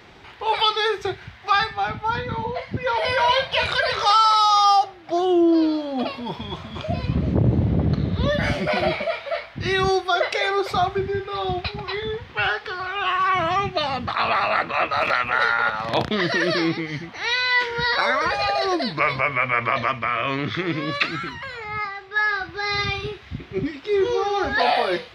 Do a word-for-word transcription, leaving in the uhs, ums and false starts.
Oh, Vanessa! Vai, vai, vai! Oh, miauw, miauw! Ik ga niet gaan! Boe! Eu, vaqueiro, sobe de novo! Que foi, papai?